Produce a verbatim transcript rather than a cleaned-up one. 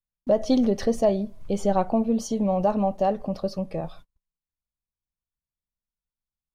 Bathilde tressaillit et serra convulsivement d'Harmental contre son cœur.